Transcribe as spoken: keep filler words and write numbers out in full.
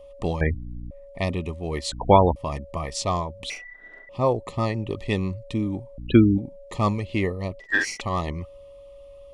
boy," added a voice qualified by sobs. "How kind of him to to come here at this time."